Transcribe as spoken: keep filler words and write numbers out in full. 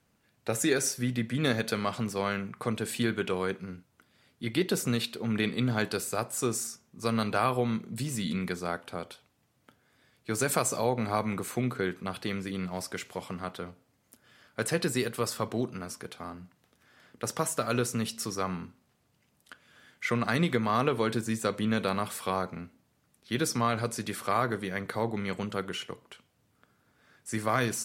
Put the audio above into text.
Dass sie es wie die Biene hätte machen sollen, konnte viel bedeuten. Ihr geht es nicht um den Inhalt des Satzes, sondern darum, wie sie ihn gesagt hat. Josephas Augen haben gefunkelt, nachdem sie ihn ausgesprochen hatte. Als hätte sie etwas Verbotenes getan. Das passte alles nicht zusammen. Schon einige Male wollte sie Sabine danach fragen. Jedes Mal hat sie die Frage wie ein Kaugummi runtergeschluckt. Sie weiß,